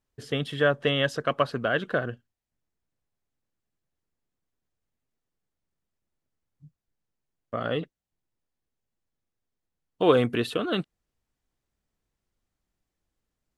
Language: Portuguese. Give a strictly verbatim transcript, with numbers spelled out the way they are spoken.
Recente já tem essa capacidade, cara? Vai. Pô, é impressionante.